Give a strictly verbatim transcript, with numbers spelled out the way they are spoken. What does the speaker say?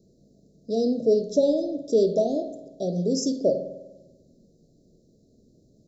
Yan Hui Chang, K. Dad, and Lucy Koh.